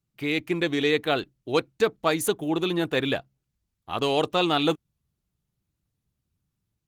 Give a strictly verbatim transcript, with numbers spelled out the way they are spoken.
കേക്കിന്റെ വിലയേക്കാൾ ഒറ്റ പൈസ കൂടുതൽ ഞാൻ തരില്ല. അത് ഓർത്താൽ നല്ലത്.